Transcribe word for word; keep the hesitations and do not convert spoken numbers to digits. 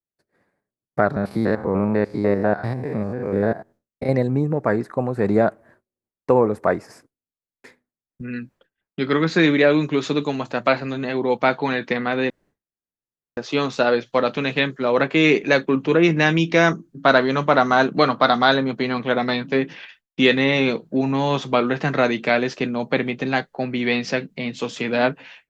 Barranquilla, Colombia, y allá, gente que no se lo vea en el mismo país, ¿cómo sería todos los países? Mm. Yo creo que se debería algo incluso de cómo está pasando en Europa con el tema de nación, ¿sabes? Por darte un ejemplo, ahora que la cultura islámica, para bien o para mal, bueno, para mal en mi opinión, claramente, tiene unos valores tan radicales que no permiten la convivencia en sociedad.